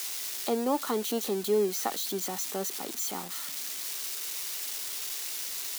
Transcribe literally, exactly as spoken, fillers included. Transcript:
and no country can deal with such disasters by itself.